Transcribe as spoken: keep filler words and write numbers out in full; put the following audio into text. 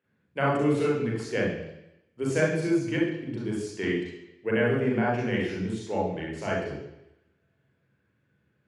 Now, to a certain extent, the senses get into this state whenever the imagination is strongly excited.